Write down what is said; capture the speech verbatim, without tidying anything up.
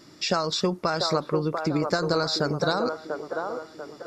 Al seu pas la productivitat de la central